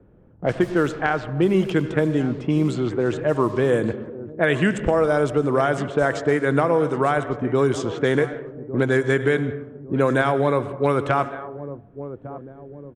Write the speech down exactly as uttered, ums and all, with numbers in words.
I think there's as many contending teams as there's ever been, and a huge part of that has been the rise of Sac State, and not only the rise, but the ability to sustain it. I mean, they, they've been, you know, now one of one of the top